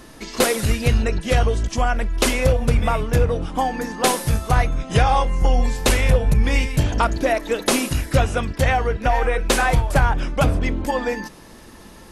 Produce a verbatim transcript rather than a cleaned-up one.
Crazy in the ghettos trying to kill me. My little homies lost his life, y'all fools feel me. I pack a heat cause I'm paranoid at nighttime. Brothers be pulling